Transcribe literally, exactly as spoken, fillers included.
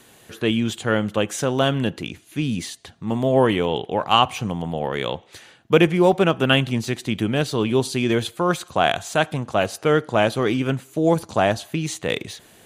They use terms like solemnity, feast, memorial, or optional memorial. But if you open up the nineteen sixty-two missal, you'll see there's first class, second class, third class, or even fourth class feast days.